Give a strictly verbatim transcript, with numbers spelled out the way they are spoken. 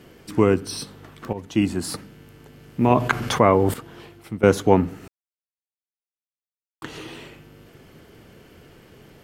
Words of Jesus. Mark twelve from verse one.